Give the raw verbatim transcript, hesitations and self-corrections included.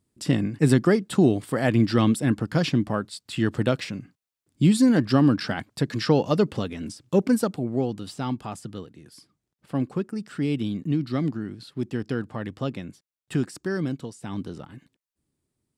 ten is a great tool for adding drums and percussion parts to your production. Using a drummer track to control other plugins opens up a world of sound possibilities. From quickly creating new drum grooves with your third-party plugins to experimental sound design.